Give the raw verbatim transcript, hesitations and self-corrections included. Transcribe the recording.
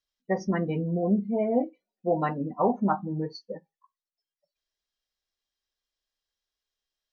dass man den Mund hält, wo man ihn aufmachen müsste.